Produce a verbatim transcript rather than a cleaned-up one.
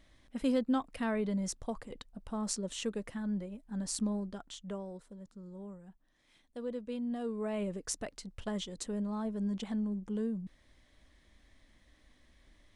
If he had not carried in his pocket a parcel of sugar candy and a small Dutch doll for little Laura, there would have been no ray of expected pleasure to enliven the general gloom.